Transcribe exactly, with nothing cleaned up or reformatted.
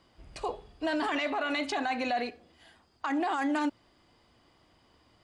ಥು, ನನ್ನ ಹಣೆ ಬರನೇ ಚೆನ್ನಾಗಿಲ್ಲ ರೀ. ಅಣ್ಣ ಅಣ್ಣ